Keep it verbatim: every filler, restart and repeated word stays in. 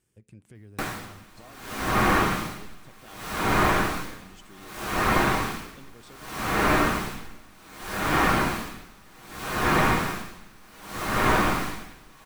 that can figure this out.